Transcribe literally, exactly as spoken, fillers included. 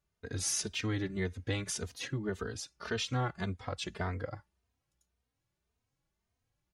It is situated near the banks of two rivers, Krishna and Panchaganga.